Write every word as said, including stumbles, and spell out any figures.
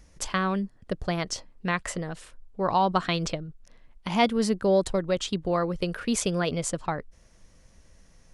Town, the plant, Maxineff were all behind him. Ahead was a goal toward which he bore with increasing lightness of heart.